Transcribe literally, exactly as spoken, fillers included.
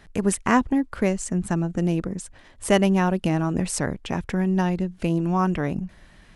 It was Abner, Chris, and some of the neighbors, setting out again on their search after a night of vain wandering.